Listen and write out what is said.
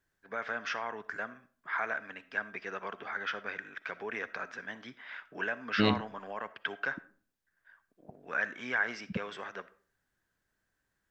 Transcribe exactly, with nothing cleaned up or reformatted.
وبقى فاهم شعره اتلم حلق من الجنب كده برضو حاجة شبه الكابوريا بتاعت زمان دي، ولم شعره مم. من ورا بتوكة، وقال ايه عايز يتجوز واحدة